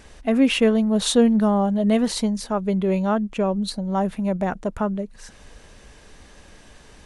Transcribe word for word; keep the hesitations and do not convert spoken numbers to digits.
Every shilling was soon gone, and ever since I've been doing odd jobs and loafing about the publics.